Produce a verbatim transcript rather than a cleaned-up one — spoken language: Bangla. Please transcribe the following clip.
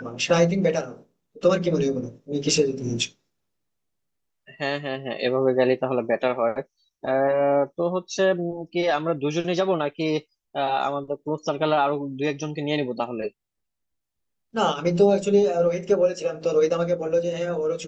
সেটা আই থিঙ্ক বেটার হবে। তোমার কি মনে হয় বলো, তুমি কিসে যেতে চাইছো? হ্যাঁ হ্যাঁ হ্যাঁ, এভাবে গেলে তাহলে বেটার হয়। আহ, তো হচ্ছে উম, কি আমরা দুজনে যাব নাকি আহ, আমাদের ক্লোজ সার্কেলের আরো দু একজনকে নিয়ে নিবো তাহলে? না, আমি তো অ্যাকচুয়ালি রোহিতকে বলেছিলাম, তো রোহিত আমাকে বললো যে হ্যাঁ ওরও